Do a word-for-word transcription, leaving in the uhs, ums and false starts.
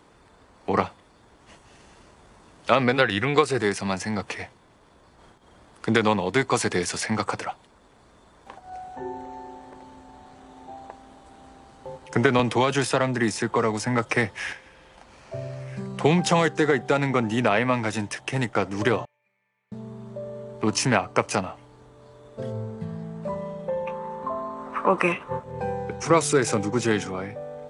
오라. 난 맨날 잃은 것에 대해서만 생각해. 근데 넌 얻을 것에 대해서 생각하더라. 근데 넌 도와줄 사람들이 있을 거라고 생각해. 도움 청할 때가 있다는 건 네 나이만 가진 특혜니까 누려. 놓치면 아깝잖아. 그러게. 플러스에서 누구 제일 좋아해?